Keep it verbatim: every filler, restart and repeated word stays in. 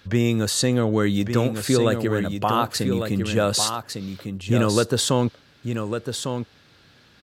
being a singer where you being don't feel like you're in a box and you, like can just, and you can just, you know, let the song, you know, let the song